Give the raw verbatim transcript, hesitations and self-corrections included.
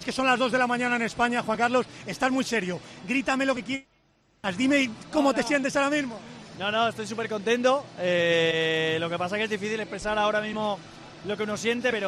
Que son las dos de la mañana en España, Juan Carlos, estás muy serio. Grítame lo que quieras, dime cómo no, te no. sientes ahora mismo. No, no, estoy súper contento. Eh, lo que pasa es que es difícil expresar ahora mismo lo que uno siente, pero